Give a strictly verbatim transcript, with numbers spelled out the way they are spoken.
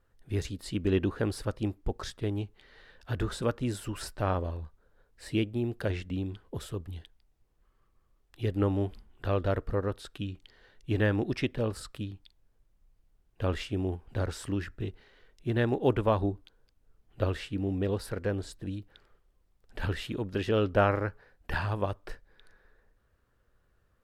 Věřící byli Duchem Svatým pokřtěni a Duch Svatý zůstával s jedním každým osobně. Jednomu dal dar prorocký, jinému učitelský, dalšímu dar služby, jinému odvahu, dalšímu milosrdenství, další obdržel dar dávat.